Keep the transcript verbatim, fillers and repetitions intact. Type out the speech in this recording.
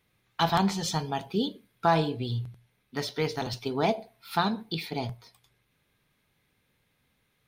Abans de Sant Martí, pa i vi; després de l'estiuet, fam i fred.